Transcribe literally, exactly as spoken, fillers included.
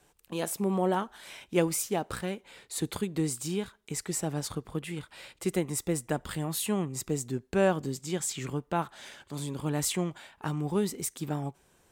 Et à ce moment-là, il y a aussi après ce truc de se dire, est-ce que ça va se reproduire ? Tu sais, tu as une espèce d'appréhension, une espèce de peur de se dire, si je repars dans une relation amoureuse, est-ce qu'il va en